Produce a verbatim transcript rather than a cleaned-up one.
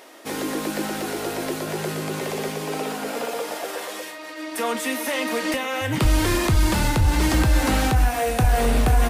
Don't you think we're done?